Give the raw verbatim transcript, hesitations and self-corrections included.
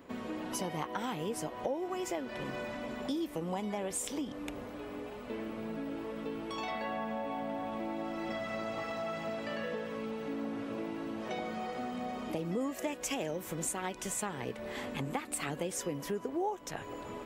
so their eyes are always open, even when they're asleep. They move their tail from side to side, and that's how they swim through the water.